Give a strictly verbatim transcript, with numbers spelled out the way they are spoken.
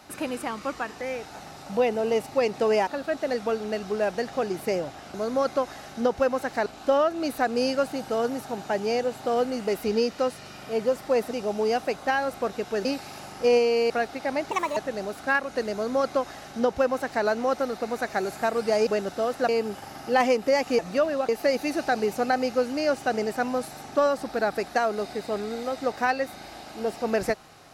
que iniciaron por parte de EPA. Bueno, les cuento, vea, acá al frente en el, en el Boulevard del Coliseo, tenemos moto, no podemos sacar. Todos mis amigos y todos mis compañeros, todos mis vecinitos, ellos pues digo muy afectados porque pues eh, prácticamente la mayoría tenemos carro, tenemos moto, no podemos sacar las motos, no podemos sacar los carros de ahí. Bueno, todos, la, eh, la gente de aquí, yo vivo en este edificio, también son amigos míos, también estamos todos súper afectados, los que son los locales, los comerciantes.